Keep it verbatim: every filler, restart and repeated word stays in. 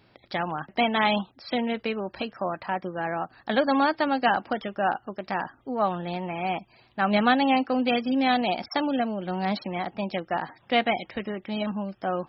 အကြောင်းပါပင်တိုင်းဆွေးနွေးပေးဖို့ဖိတ်ခေါ်ထားသူကတော့အလုပ်သမားသမဂ္ဂအဖွဲ့ချုပ်ကဥက္ကဋ္ဌဦးအောင်လင်းနဲ့နောက်မြန်မာနိုင်ငံကုန်သည်ကြီးများနဲ့စက်မှုလက်မှုလုပ်ငန်းရှင်များအသင်းချုပ်ကတွဲဘက်အထွေထွေအတွင်းရေးမှူးသုံး